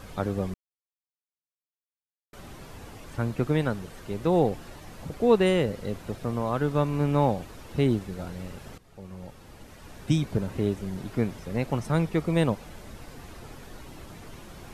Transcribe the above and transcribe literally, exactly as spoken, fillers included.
アルバムさんきょくめなんですけど、ここで、えっと、そのアルバムのフェーズがね、このディープなフェーズに行くんですよね。このさんきょくめの